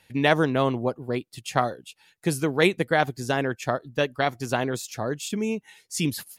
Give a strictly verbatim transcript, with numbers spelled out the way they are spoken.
never known what rate to charge, because the rate the graphic designer char- that graphic designers charge to me seems